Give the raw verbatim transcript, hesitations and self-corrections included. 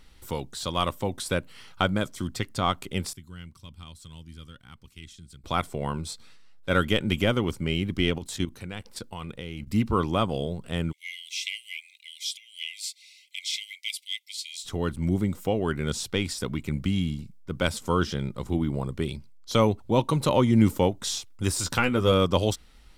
folks, a lot of folks that I've met through TikTok, Instagram, Clubhouse, and all these other applications and platforms that are getting together with me to be able to connect on a deeper level and sharing our stories and sharing best practices towards moving forward in a space that we can be the best version of who we want to be. So welcome to all you new folks. This is kind of the, the whole